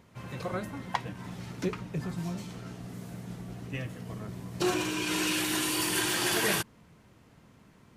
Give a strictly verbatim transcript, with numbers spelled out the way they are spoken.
¿Que corre esta? Sí. ¿Eh? ¿Esto se mueve? Tiene que correr.